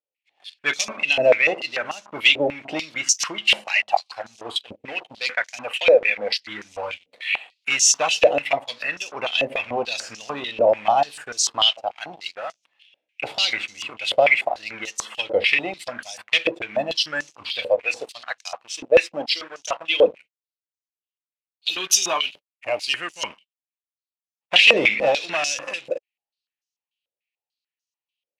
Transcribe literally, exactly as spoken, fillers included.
Willkommen in einer Welt, in der Marktbewegungen klingen wie Street Fighter, Kombos und Notenbäcker keine Feuerwehr mehr spielen wollen. Ist das der Anfang vom Ende oder einfach nur das neue Normal für smarte Anleger? Das frage ich mich und das frage ich vor allen Dingen jetzt Volker Schilling von Greif Capital Management und Stefan Risse von Akatis Investment. Schönen guten Tag in die Runde. Hallo zusammen. Herzlich willkommen. Herr Schilling, äh, um mal, äh,